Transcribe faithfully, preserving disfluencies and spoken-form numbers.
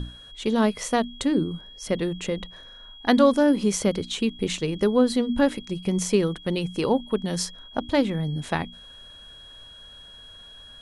"She likes that too," said Uhtred, and although he said it sheepishly, there was imperfectly concealed beneath the awkwardness a pleasure in the fact.